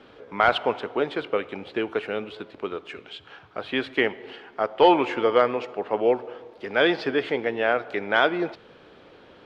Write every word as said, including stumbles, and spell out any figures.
más consecuencias para quien esté ocasionando este tipo de acciones. Así es que a todos los ciudadanos, por favor, que nadie se deje engañar, que nadie